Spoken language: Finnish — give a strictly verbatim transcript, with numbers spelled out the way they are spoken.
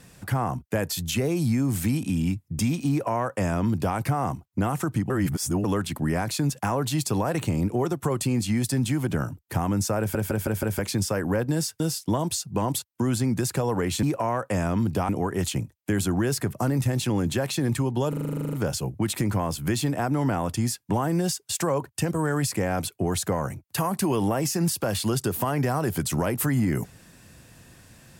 Com. That's J U V E D E R M dot com. Not for people with allergic reactions, allergies to lidocaine, or the proteins used in Juvederm. Common side effect site redness, lumps, bumps, bruising, discoloration, E R M or itching. There's a risk of unintentional injection into a blood vessel, which can cause vision abnormalities, blindness, stroke, temporary scabs, or scarring. Talk to a licensed specialist to find out if it's right for you.